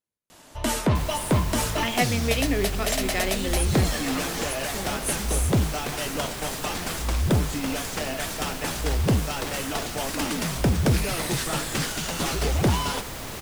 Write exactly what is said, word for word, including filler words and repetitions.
I have been reading the reports regarding Malaysia's